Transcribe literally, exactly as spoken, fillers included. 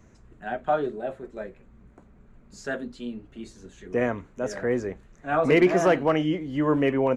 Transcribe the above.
and I probably left with like seventeen pieces of shoe. Damn, that's yeah. crazy. And I was maybe because like, like one of you, you were maybe one